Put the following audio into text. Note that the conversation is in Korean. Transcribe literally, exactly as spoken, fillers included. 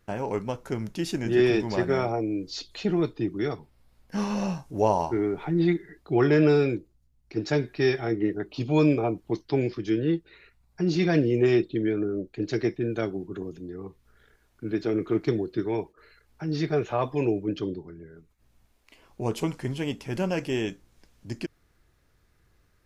나요? 얼마큼 뛰시는지 예, 제가 궁금하네요. 한 십 킬로미터 뛰고요. 와, 그, 한 시, 원래는 괜찮게, 아니, 그러니까 기본 한 보통 수준이 한 시간 이내에 뛰면은 괜찮게 뛴다고 그러거든요. 근데 저는 그렇게 못 뛰고, 한 시간 사 분, 오 분 정도 걸려요. 와, 전 굉장히 대단하게 느껴.